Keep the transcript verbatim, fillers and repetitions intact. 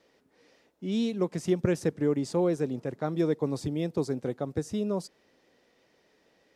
Y lo que siempre se priorizó es el intercambio de conocimientos entre campesinos.